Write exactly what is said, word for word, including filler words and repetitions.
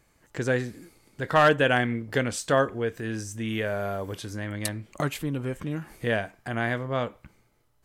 Because I, the card that I'm going to start with is the, uh, what's his name again? Archfiend of Ifnir. Yeah, and I have about